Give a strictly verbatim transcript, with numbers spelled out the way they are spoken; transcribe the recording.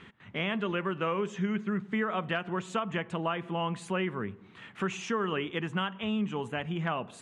and deliver those who through fear of death were subject to lifelong slavery. For surely it is not angels that he helps,